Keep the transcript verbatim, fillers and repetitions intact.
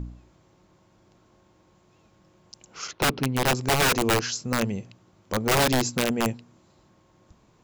что ты не разговариваешь с нами поговори с нами